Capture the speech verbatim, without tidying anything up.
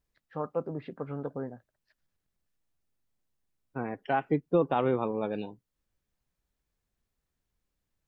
শহরটা তো বেশি পছন্দ করি না। হ্যাঁ, ট্রাফিক তো কারোই ভালো লাগে না।